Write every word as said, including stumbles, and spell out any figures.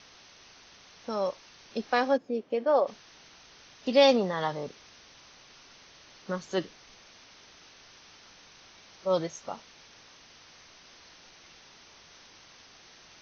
そう。いっぱい欲しいけど、綺麗に並べる。まっすぐ。どうですか？